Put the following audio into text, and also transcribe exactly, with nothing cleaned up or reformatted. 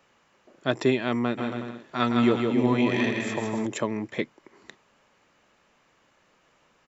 Atin Amat, Ang Yoke Mooi and Fong Chong Pik.